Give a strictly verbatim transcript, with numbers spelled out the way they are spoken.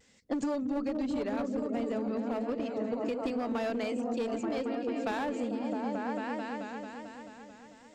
Do hambúrguer do Girafas, mas é o meu favorito, porque tem uma maionese que eles mesmos que fazem.